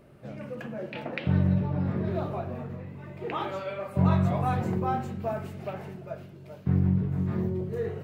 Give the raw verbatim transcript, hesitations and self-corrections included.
Bate, bate, bate, bate, bate, bate, bate.